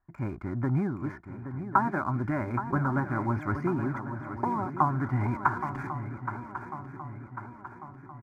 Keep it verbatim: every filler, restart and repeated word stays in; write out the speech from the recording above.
The news, either on the day when the letter was received or on the day after.